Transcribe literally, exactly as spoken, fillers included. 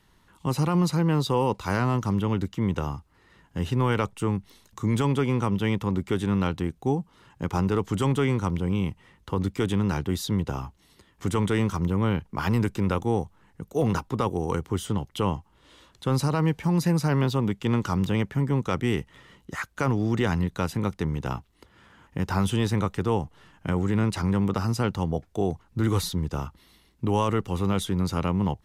어, 사람은 살면서 다양한 감정을 느낍니다. 희노애락 중 긍정적인 감정이 더 느껴지는 날도 있고 반대로 부정적인 감정이 더 느껴지는 날도 있습니다. 부정적인 감정을 많이 느낀다고 꼭 나쁘다고 볼 수는 없죠. 전 사람이 평생 살면서 느끼는 감정의 평균값이 약간 우울이 아닐까 생각됩니다. 단순히 생각해도 우리는 작년보다 한 살 더 먹고 늙었습니다. 노화를 벗어날 수 있는 사람은 없,